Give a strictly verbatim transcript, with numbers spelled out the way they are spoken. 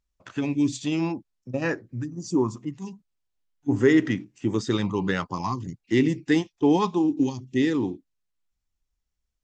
porque é um gostinho, né, delicioso. Então, o vape, que você lembrou bem a palavra, ele tem todo o apelo